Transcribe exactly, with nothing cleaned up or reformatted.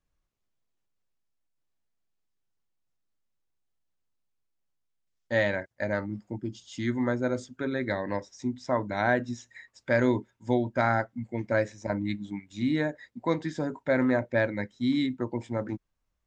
Era, era muito competitivo, mas era super legal. Nossa, sinto saudades. Espero voltar a encontrar esses amigos um dia. Enquanto isso, eu recupero minha perna aqui para eu continuar brincando.